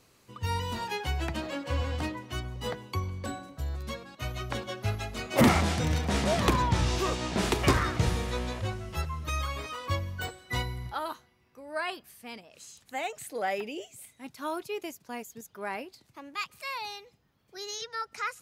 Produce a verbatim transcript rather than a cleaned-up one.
Oh, great finish. Thanks, ladies. I told you this place was great. Come back soon. We need more customers.